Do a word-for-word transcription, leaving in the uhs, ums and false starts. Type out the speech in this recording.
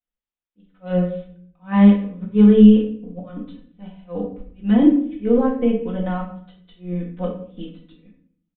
because I really want to help women feel like they're good enough to do what they're here to do.